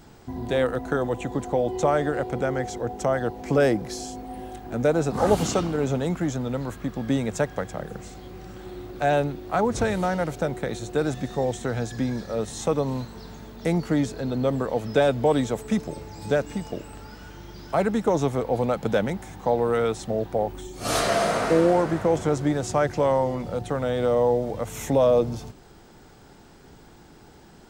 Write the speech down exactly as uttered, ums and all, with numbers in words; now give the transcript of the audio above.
There occur what you could call tiger epidemics or tiger plagues. And that is that all of a sudden there is an increase in the number of people being attacked by tigers. And I would say in nine out of ten cases that is because there has been a sudden increase in the number of dead bodies of people, dead people. Either because of, a, of an epidemic, cholera, smallpox, or because there has been a cyclone, a tornado, a flood.